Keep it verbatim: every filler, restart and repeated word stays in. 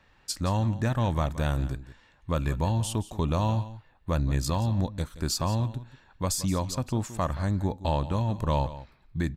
اسلام در آوردند و لباس و کلاه و نظام و اقتصاد و سیاست و فرهنگ و آداب را به